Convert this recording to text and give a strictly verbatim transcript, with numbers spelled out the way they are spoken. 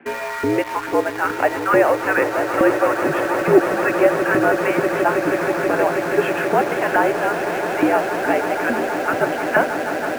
Mittwochvormittag eine neue Ausgabe ist das Neues bei uns im Studio. Ich vergesse einmal Weltklasse, inzwischen sportlicher Leiter der Rhein-Neckar-Wasserpista.